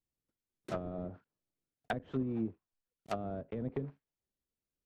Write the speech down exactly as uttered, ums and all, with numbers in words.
Uh, actually, uh, Anakin,